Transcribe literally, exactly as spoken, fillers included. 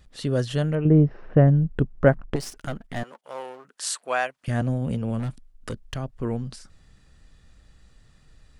She was generally sent to practice on an old square piano in one of the top rooms.